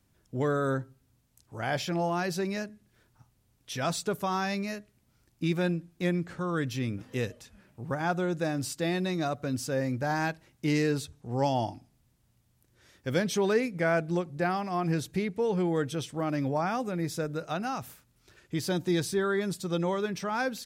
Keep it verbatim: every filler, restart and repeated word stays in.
We're rationalizing it, justifying it, even encouraging it, rather than standing up and saying that is wrong. Eventually, God looked down on his people who were just running wild, and he said, enough. He sent the Assyrians to the northern tribes,